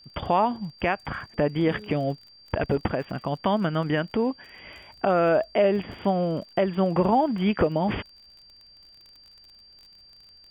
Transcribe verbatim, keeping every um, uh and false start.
trois, quatre, c'est-à-dire qui ont à peu près cinquante ans maintenant bientôt, euh, elles sont, elles ont grandi comme enfants.